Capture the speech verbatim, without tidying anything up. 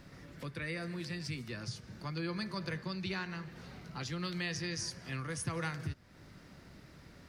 Otra idea es muy sencillas. Cuando yo me encontré con Diana hace unos meses en un restaurante,